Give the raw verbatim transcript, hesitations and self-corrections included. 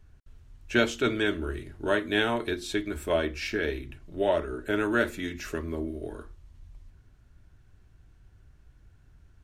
Just a memory. Right now it signified shade, water, and a refuge from the war.